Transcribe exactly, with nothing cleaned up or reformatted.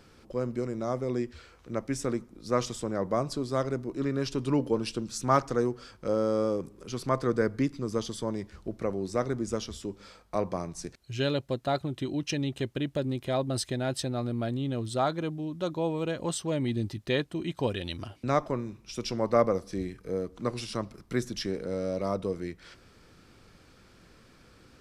kojem bi oni naveli, napisali zašto su oni Albanci u Zagrebu ili nešto drugo, oni što smatraju, što smatraju da je bitno zašto su oni upravo u Zagrebu i zašto su Albanci. Žele potaknuti učenike, pripadnike albanske nacionalne manjine u Zagrebu da govore o svojem identitetu i korijenima. Nakon što ćemo odabrati, nakon što će nam pristići radovi